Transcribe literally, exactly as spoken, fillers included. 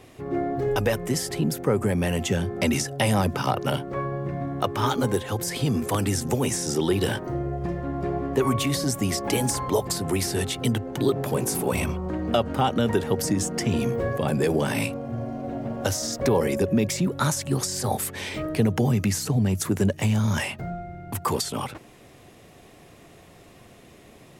about this team's program manager and his A I partner. A partner that helps him find his voice as a leader, that reduces these dense blocks of research into bullet points for him. A partner that helps his team find their way. A story that makes you ask yourself, can a boy be soulmates with an A I? Of course not.